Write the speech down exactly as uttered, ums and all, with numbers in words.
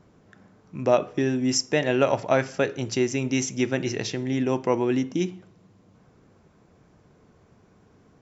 but will we spend a lot of effort in chasing this given its extremely low probability